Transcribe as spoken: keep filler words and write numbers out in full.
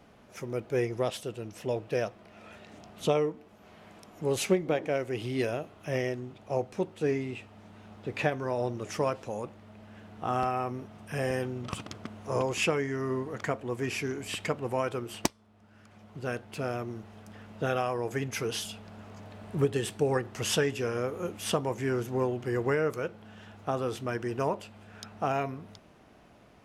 from it being rusted and flogged out. So we'll swing back over here and I'll put the the camera on the tripod um, and I'll show you a couple of issues, a couple of items that um, that are of interest with this boring procedure. Some of you will be aware of it, others maybe not. Um,